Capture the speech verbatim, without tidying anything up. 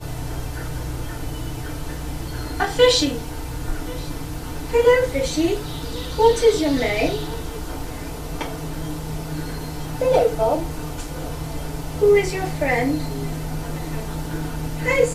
A fishy. Hello, fishy. What is your name? Hello, Bob. Who is your friend? Hi.